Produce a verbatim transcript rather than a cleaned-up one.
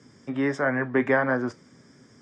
Yes, and it began as a